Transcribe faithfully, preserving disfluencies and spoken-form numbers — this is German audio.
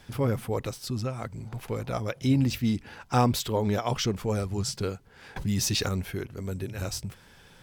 vorher vor, das zu sagen, bevor er da war. Ähnlich wie Armstrong ja auch schon vorher wusste, wie es sich anfühlt, wenn man den ersten